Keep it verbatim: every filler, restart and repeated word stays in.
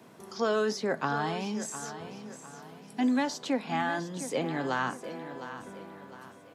Close your eyes and rest your hands in your lap.